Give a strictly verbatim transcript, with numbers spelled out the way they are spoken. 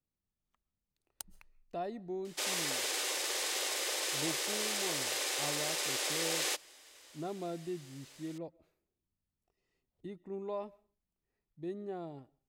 Tai bonci bokumo awa keke nama beji fielo iklum lo benya